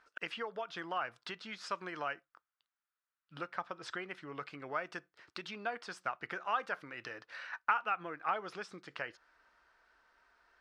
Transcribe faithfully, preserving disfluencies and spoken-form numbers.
If you're watching live, did you suddenly like look up at the screen if you were looking away? Did did you notice that? Because I definitely did. At that moment, I was listening to Kate.